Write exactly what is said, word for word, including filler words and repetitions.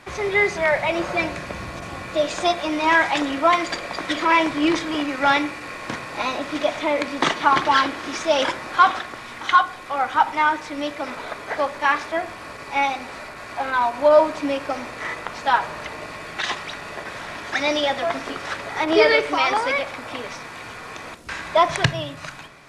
Passengers or anything, they sit in there and you run behind. Usually you run, and if you get tired, you just hop on. You say hop, hop, or hop now to make them go faster, and uh, whoa to make them stop. And any other, any other commands, they get confused. That's what they